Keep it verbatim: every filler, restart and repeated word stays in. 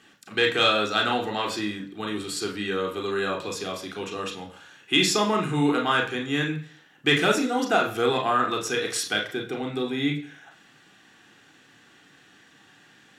because I know him from obviously when he was with Sevilla, Villarreal, plus he obviously coached Arsenal. He's someone who, in my opinion, because he knows that Villa aren't, let's say, expected to win the league,